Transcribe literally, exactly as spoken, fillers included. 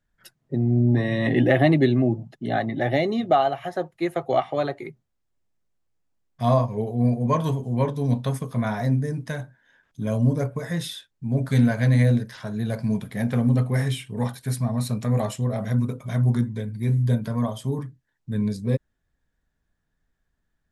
ان الاغاني بالمود، يعني الاغاني بقى على حسب كيفك واحوالك ايه. اه و- و- وبرضه وبرضه متفق مع ان انت لو مودك وحش ممكن الاغاني هي اللي تحلي لك مودك. يعني انت لو مودك وحش ورحت تسمع مثلا تامر عاشور، انا بحبه بحبه جدا جدا تامر عاشور بالنسبه